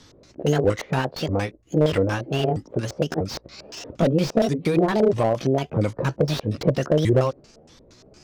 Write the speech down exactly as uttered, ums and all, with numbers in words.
you know, what shots you might need or not need for the sequence. But you say that you're not involved in that kind of composition. Typically, you don't